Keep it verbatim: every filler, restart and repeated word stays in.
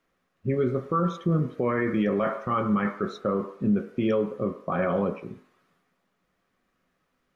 He was the first to employ the electron microscope in the field of biology.